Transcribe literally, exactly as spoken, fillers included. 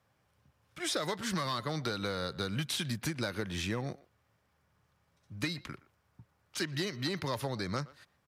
plus ça va, plus je me rends compte de, le, de l'utilité de la religion deep. C'est bien, bien profondément.